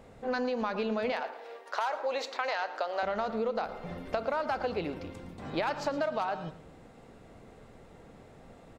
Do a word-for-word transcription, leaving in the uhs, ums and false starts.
मागील महिन्यात खार पोलीस ठाण्यात कंगना रनौत विरोधात तक्रार दाखल केली होती। याच संदर्भात